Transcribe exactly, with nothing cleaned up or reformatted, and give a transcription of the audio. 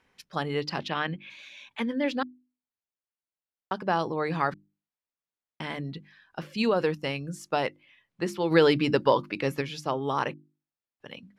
There's plenty to touch on. And then there's not talk about Lori Harvey and a few other things, but this will really be the bulk because there's just a lot of happening.